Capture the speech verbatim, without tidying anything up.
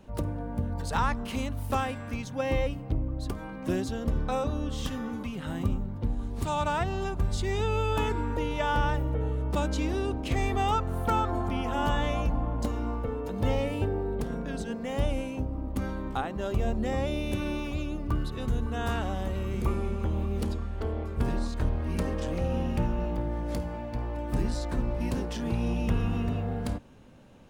'Cause I can't fight these waves, there's an ocean behind. Thought I looked you in the eye, but you came up from behind. A name is a name, I know your name's in the night. This could be the dream, this could be the dream.